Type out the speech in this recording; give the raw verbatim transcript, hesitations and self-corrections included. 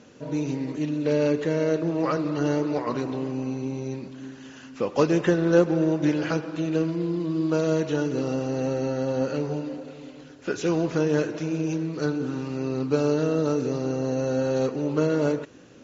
بهم إلا كانوا عنها معرضين فقد كذبوا بالحق لما جاءهم فسوف يأتيهم أنباء ما